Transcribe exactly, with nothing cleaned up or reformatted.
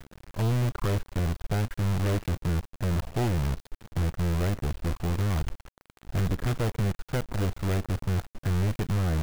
Only Christ can dispatch righteousness and holiness make me righteous before God. And because I can accept this righteousness and make it mine,